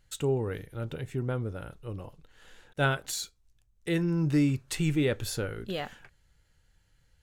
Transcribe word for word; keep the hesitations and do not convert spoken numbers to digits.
story, and I don't know if you remember that or not, that in the T V episode, yeah.